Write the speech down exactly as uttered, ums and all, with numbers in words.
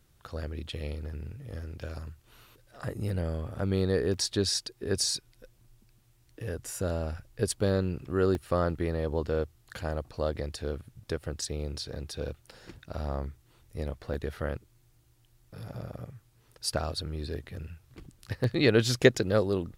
Calamity Jane, and and um, I, you know, I mean, it, it's just it's it's uh, it's been really fun being able to kind of plug into different scenes and to um, you know, play different uh, styles of music, and you know, just get to know little